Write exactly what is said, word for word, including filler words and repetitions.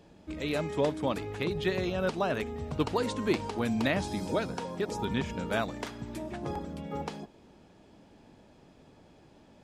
A M twelve twenty K J A N Atlantic, the place to be when nasty weather hits the Nishna Valley.